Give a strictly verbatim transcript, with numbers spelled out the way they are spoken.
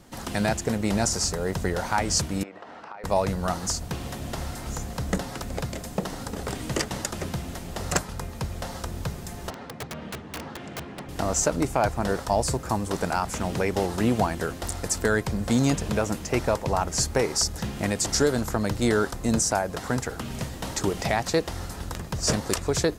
and that's going to be necessary for your high-speed, high-volume runs. Now the seventy-five hundred also comes with an optional label rewinder. It's very convenient and doesn't take up a lot of space, and it's driven from a gear inside the printer. To attach it, simply push it